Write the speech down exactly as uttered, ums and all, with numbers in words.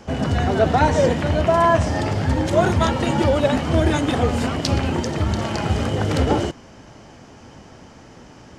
هذا باس هذا باس اور ما تيجي ولا اور عندي حوس